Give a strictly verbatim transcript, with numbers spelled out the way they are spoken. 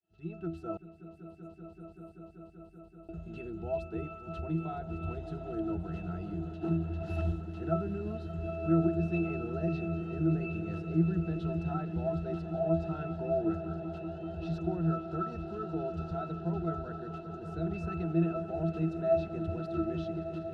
redeemed himself, giving Ball State the twenty-five to twenty-two win over N I U. In other news, we are witnessing a legend in the making as Avery Finchel tied Ball State's all-time goal record. She scored her thirtieth career goal to tie the program record in the seventy-second minute of Ball State's match against Western Michigan.